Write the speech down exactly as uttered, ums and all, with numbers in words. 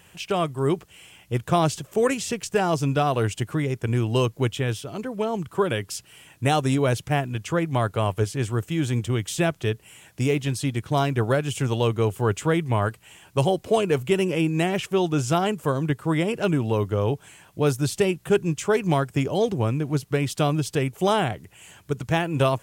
Watchdog Group. It cost forty-six thousand dollars to create the new look, which has underwhelmed critics. Now the U S Patent and Trademark Office is refusing to accept it. The agency declined to register the logo for a trademark. The whole point of getting a Nashville design firm to create a new logo was the state couldn't trademark the old one that was based on the state flag. But the patent office